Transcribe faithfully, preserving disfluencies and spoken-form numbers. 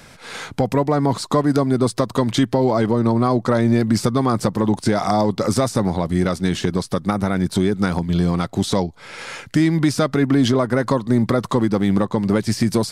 Po problémoch s covidom, nedostatkom čipov aj vojnou na Ukrajine by sa domáca produkcia aut zasa mohla výraznejšie dostať nad hranicu jedného milióna kusov. Tým by sa priblížila k rekordným predcovidovým rokom dvetisícosemnásť.